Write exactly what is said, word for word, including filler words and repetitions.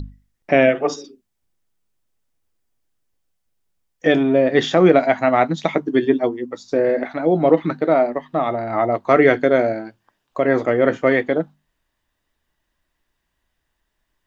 آه بص، ال- الشوي لا، احنا ما قعدناش لحد بالليل قوي، بس آه، احنا اول ما رحنا كده رحنا على على قرية كده، قرية صغيرة شوية كده.